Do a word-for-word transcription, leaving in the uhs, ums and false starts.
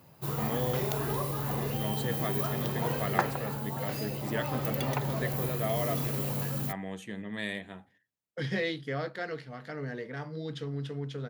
como, no sé, parce, es que no tengo palabras para explicarlo. Quisiera contar un montón de cosas ahora, pero la emoción no me deja. Hey, qué bacano, qué bacano, me alegra mucho, mucho, mucho